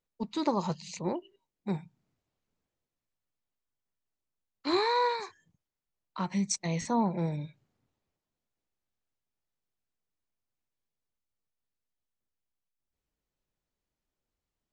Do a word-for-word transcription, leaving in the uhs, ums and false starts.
어쩌다가 갔어? 응. 아, 벨지아에서? 응.